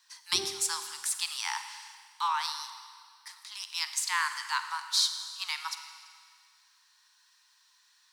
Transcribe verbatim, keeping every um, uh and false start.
make yourself look skinnier. I completely understand that that much, you know, must